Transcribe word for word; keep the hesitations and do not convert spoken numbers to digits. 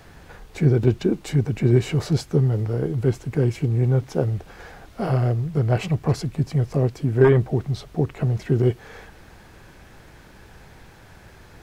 to the to the judicial system and the investigation unit and um, the National Prosecuting Authority. Very important support coming through there.